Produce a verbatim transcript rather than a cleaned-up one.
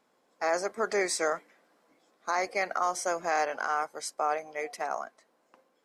As a producer, Hyken also had an eye for spotting new talent.